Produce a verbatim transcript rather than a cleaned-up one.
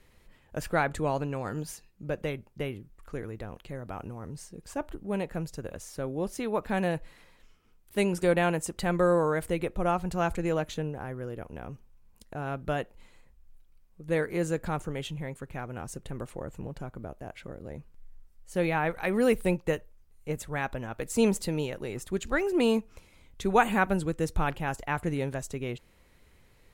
ascribe to all the norms, but they they clearly don't care about norms, except when it comes to this. So we'll see what kind of things go down in September, or if they get put off until after the election. I really don't know. Uh, but there is a confirmation hearing for Kavanaugh September fourth, and we'll talk about that shortly. So yeah, I, I really think that it's wrapping up. It seems to me, at least, which brings me to what happens with this podcast after the investigation.